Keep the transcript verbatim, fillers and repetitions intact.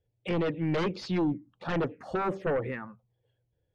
and it makes you kind of pull for him.